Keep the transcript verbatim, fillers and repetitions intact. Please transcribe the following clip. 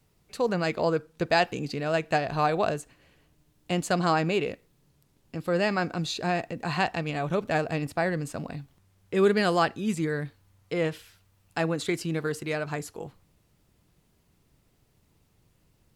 told them like all the, the bad things, you know, like that, how I was, and somehow I made it. And for them, I'm, I'm, I, I had, I mean, I would hope that I inspired them in some way. It would have been a lot easier if I went straight to university out of high school.